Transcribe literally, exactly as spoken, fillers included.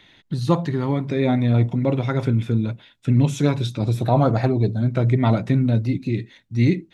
بالظبط كده. هو انت يعني هيكون برضو حاجه في ال- في ال- في النص كده، هتست- هتستطعمها، يبقى حلو جدا. انت هتجيب معلقتين دقيق، دقيق